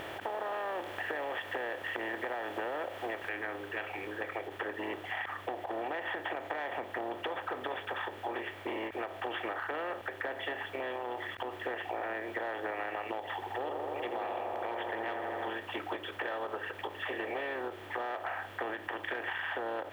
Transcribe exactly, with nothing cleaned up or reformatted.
Все още се изгражда, ние преди взехме, взехме го преди около месец, направихме подготовка, доста футболисти напуснаха, така че сме в процес на изграждане на нов отбор. Има още няколко позиции, които трябва да се подсилиме, затова този процес